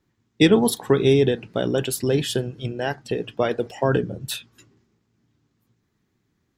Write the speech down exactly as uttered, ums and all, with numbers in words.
It was created by legislation enacted by the Parliament.